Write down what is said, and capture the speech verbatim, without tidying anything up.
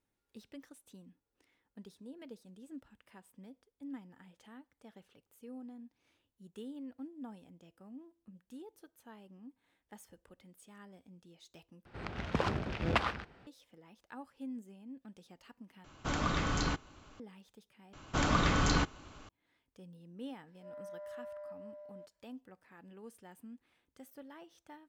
Ich bin Christine und ich nehme dich in diesem Podcast mit in meinen Alltag der Reflexionen, Ideen und Neuentdeckungen, um dir zu zeigen, was für Potenziale in dir stecken, ich vielleicht auch hinsehen und dich ertappen kann. Leichtigkeit. Denn je mehr wir in unsere Kraft kommen und Denkblockaden loslassen, desto leichter